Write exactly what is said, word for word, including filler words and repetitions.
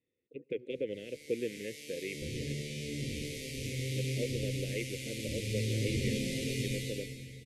كرة القدم أنا عارف كل الناس تقريبا يعني، من أصغر لعيب لحد أكبر لعيب يعني. عندي مثلا